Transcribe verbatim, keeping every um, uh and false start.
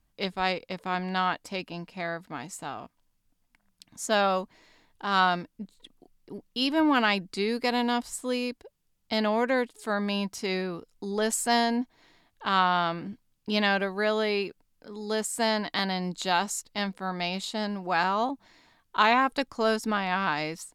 if I if I'm not taking care of myself. So um, even when I do get enough sleep, in order for me to listen, um, you know, to really listen and ingest information well, I have to close my eyes